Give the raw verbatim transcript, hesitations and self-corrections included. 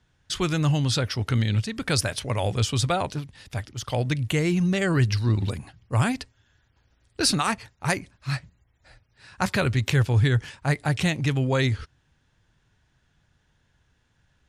within the homosexual community, because that's what all this was about. In fact, it was called the gay marriage ruling, right? Listen, I, I, I, I've got to be careful here. I, I can't give away